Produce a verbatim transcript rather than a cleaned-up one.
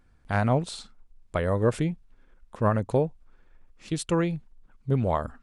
annals, biography, chronicle, history, memoir.